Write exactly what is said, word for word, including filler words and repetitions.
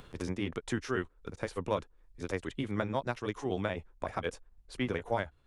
It is indeed but too true that the taste for blood is a taste which even men not naturally cruel may, by habit, speedily acquire.